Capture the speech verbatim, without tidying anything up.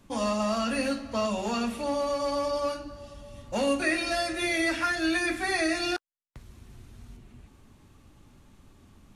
وبالذي حل في